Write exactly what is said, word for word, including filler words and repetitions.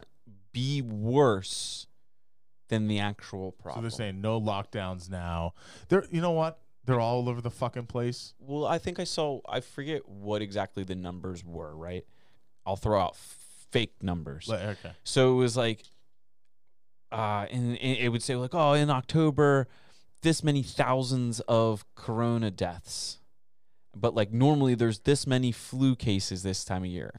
be worse than the actual problem. So they're saying no lockdowns now. They're, you know what? They're all over the fucking place. Well, I think I saw, I forget what exactly the numbers were, right? I'll throw out fake numbers. Okay. So it was like, uh, and it would say like, oh, in October, this many thousands of corona deaths. But like normally there's this many flu cases this time of year.